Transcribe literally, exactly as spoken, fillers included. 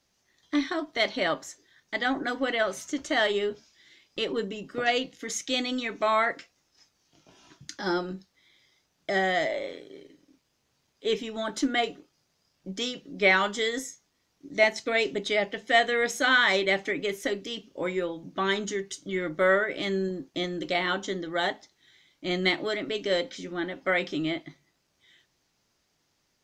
I hope that helps. I don't know what else to tell you. It would be great for skinning your bark. Um, uh, if you want to make deep gouges, that's great, but you have to feather aside after it gets so deep, or you'll bind your your burr in in the gouge in the rut, and that wouldn't be good because you wind up breaking it.